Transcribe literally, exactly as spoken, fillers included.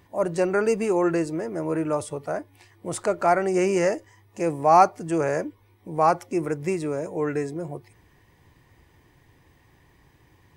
और जनरली भी old age में मेमोरी लॉस होता है। उसका कारण यही है कि वात जो है, वात की वृद्धि जो है ओल्ड एज में होती है।